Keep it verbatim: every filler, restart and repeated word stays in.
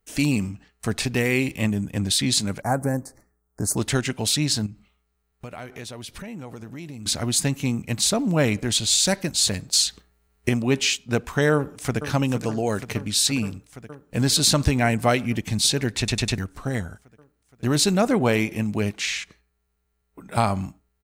theme for today and in, in the season of Advent, this liturgical season. But I, as I was praying over the readings, I was thinking in some way there's a second sense in which the prayer for the coming of the Lord could be seen. And this is something I invite you to consider to, to, to your prayer. There is another way in which um,